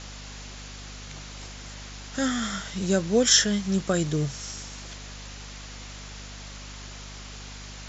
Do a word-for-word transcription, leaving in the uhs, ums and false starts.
я больше не пойду